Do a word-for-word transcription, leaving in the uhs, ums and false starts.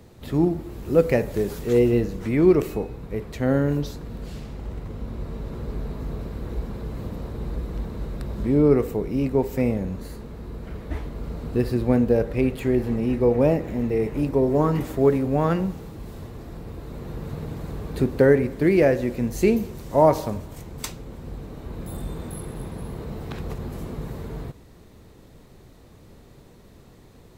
To look at this, it is beautiful. It turns beautiful. Eagle fans. This is when the Patriots and the Eagle went, and the Eagle won forty-one to thirty-three, as you can see. Awesome.